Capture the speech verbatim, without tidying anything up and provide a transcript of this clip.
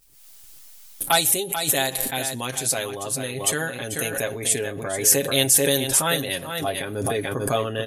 I think I that think as that much as I love nature, nature and think that we should embrace it and spend time in it, like I'm a big proponent